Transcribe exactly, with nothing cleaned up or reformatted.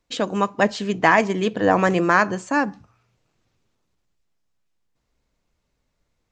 alguma atividade ali pra dar uma animada, sabe?